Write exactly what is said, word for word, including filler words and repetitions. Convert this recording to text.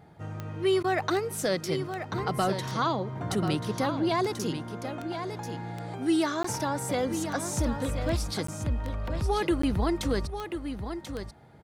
We were uncertain, we were uncertain about how to about make it how a reality. To make it a reality. We asked ourselves we a, asked simple ourselves a simple question: What do we want to achieve? What do we want to achieve?